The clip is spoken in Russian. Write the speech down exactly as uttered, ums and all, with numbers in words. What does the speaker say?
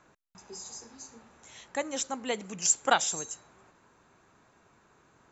конечно блядь будешь спрашивать